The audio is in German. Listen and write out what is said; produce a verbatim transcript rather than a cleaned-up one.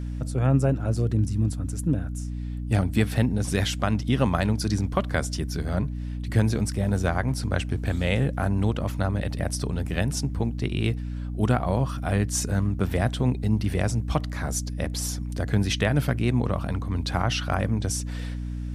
zu hören sein, also dem siebenundzwanzigsten März. Ja, und wir fänden es sehr spannend, Ihre Meinung zu diesem Podcast hier zu hören. Die können Sie uns gerne sagen, zum Beispiel per Mail an notaufnahme at ärzte ohne grenzen punkt de oder auch als ähm, Bewertung in diversen Podcast-Apps. Da können Sie Sterne vergeben oder auch einen Kommentar schreiben. Das